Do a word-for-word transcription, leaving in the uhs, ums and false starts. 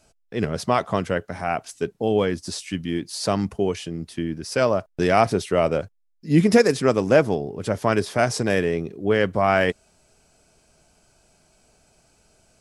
you know, a smart contract perhaps that always distributes some portion to the seller, the artist rather. You can take that to another level, which I find is fascinating, whereby